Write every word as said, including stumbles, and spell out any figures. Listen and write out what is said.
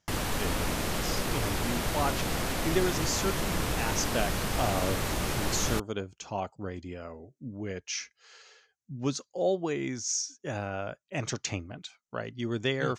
You know, you watch, I mean, there is a certain aspect of conservative talk radio which was always uh, entertainment, right? You were there